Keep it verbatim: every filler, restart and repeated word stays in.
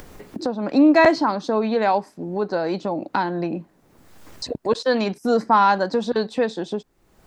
叫什么应该享受医疗服务的一种案例，这不是你自发的，就是确实是